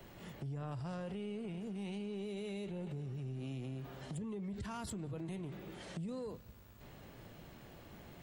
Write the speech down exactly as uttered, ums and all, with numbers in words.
यहाँ हेरेर गए जुन मिठास हुनुपर्ने थियो नि यो